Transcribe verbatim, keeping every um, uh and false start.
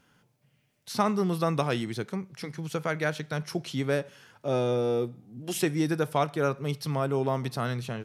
Sandığımızdan daha iyi bir takım. Çünkü bu sefer gerçekten çok iyi ve e, bu seviyede de fark yaratma ihtimali olan bir tane nişancı